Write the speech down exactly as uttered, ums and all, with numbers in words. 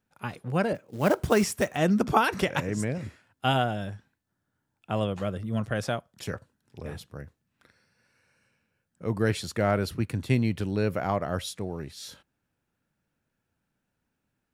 I what a what a place to end the podcast. Amen. Uh, I love it, brother. You want to pray us out? Sure. Let yeah. us pray. Oh, gracious God, as we continue to live out our stories,